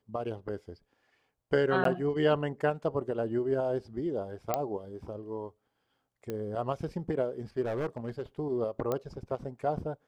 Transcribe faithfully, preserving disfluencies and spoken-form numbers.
varias veces. Pero la Ah, lluvia me encanta porque la lluvia es vida, es agua, es algo que además es inspira- inspirador, como dices tú, aprovechas, estás en casa